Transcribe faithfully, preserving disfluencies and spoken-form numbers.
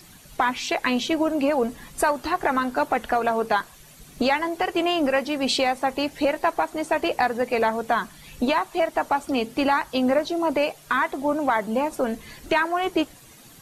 पाचशे ऐंशी गुण घेऊन चौथा क्रमांक पटकावला होता। यानंतर तिने इंग्रजी विषयासाठी फेर तपासणीसाठी अर्ज केला होता। या फेर तपासणीत तिला इंग्रजीमध्ये आठ गुण वाढले असून त्यामुळे ती